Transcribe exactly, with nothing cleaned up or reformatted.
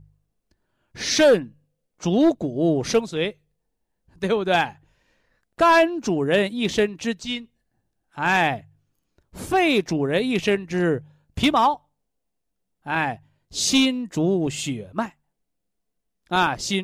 肾主骨生髓，对不对？肝主人一身之筋，哎，肺主人一身之皮毛，哎，心主血脉，啊，心